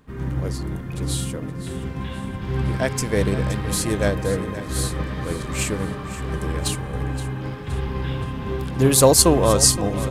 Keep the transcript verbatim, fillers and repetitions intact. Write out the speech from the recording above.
Was it just showing? You activate it and you see that there is laser shooting at the asteroid. There's also a small